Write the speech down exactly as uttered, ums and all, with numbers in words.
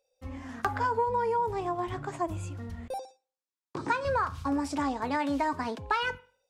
赤子のような柔らかさですよ。他にも面白いお料理動画いっぱいあって